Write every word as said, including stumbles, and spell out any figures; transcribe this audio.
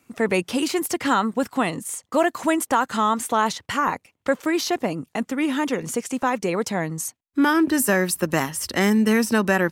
for vacations to come with Quince. Go to quince.com slash pack for free shipping and three sixty-five day returns. Mom deserves the best, and there's no better